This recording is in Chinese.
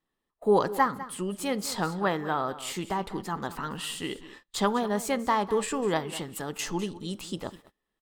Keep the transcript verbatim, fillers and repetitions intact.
火葬逐渐成为了取代土葬的方式，成为了现代多数人选择处理遗体的